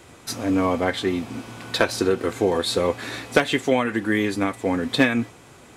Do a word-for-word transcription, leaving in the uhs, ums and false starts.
I know I've actually tested it before, so it's actually four hundred degrees, not four hundred ten.